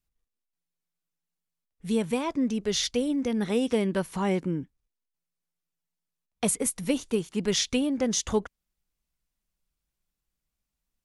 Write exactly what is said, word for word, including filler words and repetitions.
Wir werden die bestehenden Regeln befolgen. Es ist wichtig, die bestehenden Strukturen